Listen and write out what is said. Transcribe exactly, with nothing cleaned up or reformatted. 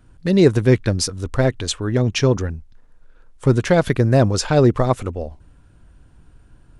Many of the victims of the practice were young children, for the traffic in them was highly profitable.